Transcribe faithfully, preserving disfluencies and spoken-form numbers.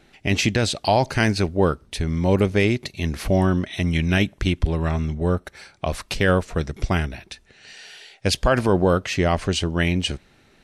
And she does all kinds of work to motivate, inform, and unite people around the work of care for the planet. As part of her work, she offers a range of